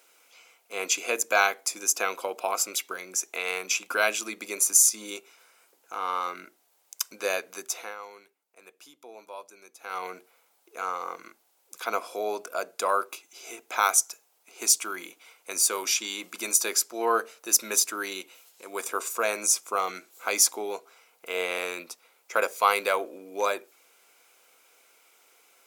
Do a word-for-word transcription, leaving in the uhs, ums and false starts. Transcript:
And she heads back to this town called Possum Springs, and she gradually begins to see um, that the town and the people involved in the town um, kind of hold a dark past history. And so she begins to explore this mystery with her friends from high school and try to find out what